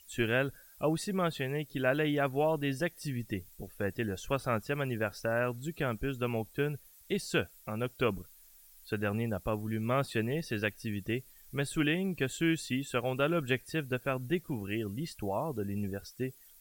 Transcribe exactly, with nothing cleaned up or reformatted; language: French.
Turel a aussi mentionné qu'il allait y avoir des activités pour fêter le soixantième anniversaire du campus de Moncton, et ce, en octobre. Ce dernier n'a pas voulu mentionner ces activités, mais souligne que ceux-ci seront dans l'objectif de faire découvrir l'histoire de l'université